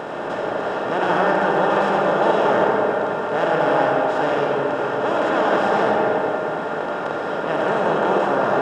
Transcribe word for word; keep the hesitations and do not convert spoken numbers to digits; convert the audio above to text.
Then I heard the voice of the Lord. Then I could say,